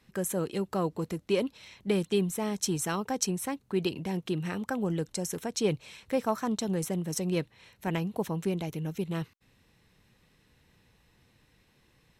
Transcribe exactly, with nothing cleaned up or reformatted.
cơ sở yêu cầu của thực tiễn để tìm ra chỉ rõ các chính sách, quy định đang kìm hãm các nguồn lực cho sự phát triển, gây khó khăn cho người dân và doanh nghiệp. Phản ánh của phóng viên Đài Tiếng nói Việt Nam.